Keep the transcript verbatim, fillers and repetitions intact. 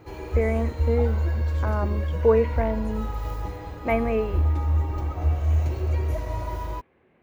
experiences, um, boyfriends, mainly